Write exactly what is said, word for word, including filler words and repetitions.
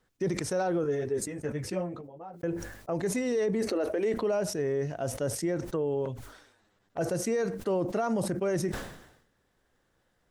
Tiene que ser algo de, de ciencia ficción como Marvel. Aunque sí he visto las películas, eh, hasta cierto, hasta cierto tramo se puede decir